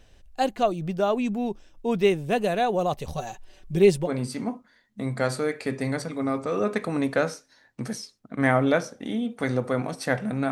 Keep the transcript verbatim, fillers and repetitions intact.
ئەرکاوی بداوی بوو و دێ ڤەگەرە وڵاتی خۆیە برێز بۆ. Buenísimo. En caso de que tengas alguna otra duda, te comunicas, pues me hablas y pues lo podemos charlar.